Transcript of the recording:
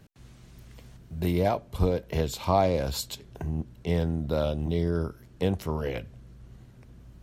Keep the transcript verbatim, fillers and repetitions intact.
The output is highest in the near infrared.